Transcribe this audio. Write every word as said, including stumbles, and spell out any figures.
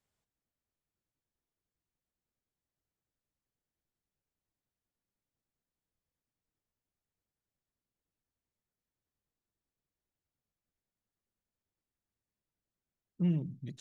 嗯，你